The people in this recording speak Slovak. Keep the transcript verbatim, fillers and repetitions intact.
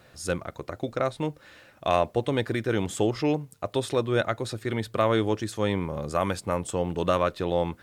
zem ako takú krásnu. A potom je kritérium social a to sleduje, ako sa firmy správajú voči svojim zamestnancom, dodávateľom,